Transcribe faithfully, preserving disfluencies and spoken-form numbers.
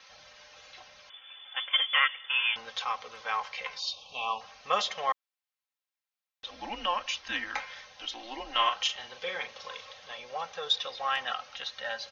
in the top of the valve case. Now, most more there's a little notch there. There's a little notch in the bearing plate. Now you want those to line up just as